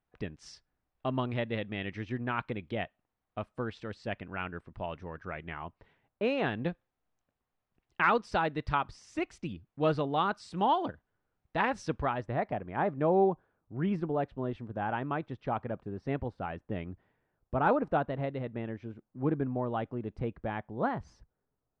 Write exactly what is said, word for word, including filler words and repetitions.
acceptance among head-to-head managers. You're not going to get a first or second rounder for Paul George right now. And outside the top sixty was a lot smaller. That surprised the heck out of me. I have no reasonable explanation for that. I might just chalk it up to the sample size thing. But I would have thought that head-to-head managers would have been more likely to take back less